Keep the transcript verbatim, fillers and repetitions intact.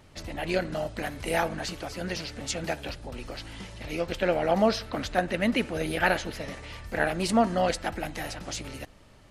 El escenario no plantea una situación de suspensión de actos públicos. Ya le digo que esto lo evaluamos constantemente y puede llegar a suceder, pero ahora mismo no está planteada esa posibilidad.